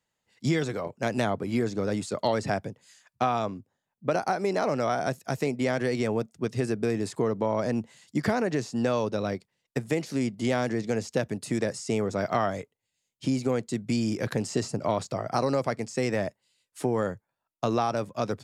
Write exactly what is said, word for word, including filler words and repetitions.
Years ago, not now, but years ago, that used to always happen. Um, but I, I mean, I don't know. I I think DeAndre, again, with, with his ability to score the ball, and you kind of just know that, like, eventually DeAndre is going to step into that scene where it's like, all right, he's going to be a consistent all-star. I don't know if I can say that for a lot of other